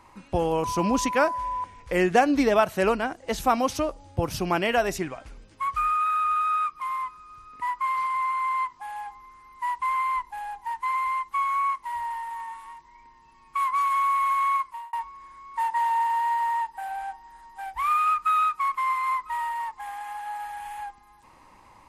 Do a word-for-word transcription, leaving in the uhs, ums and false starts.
por su música, el dandy de Barcelona es famoso por su manera de silbar.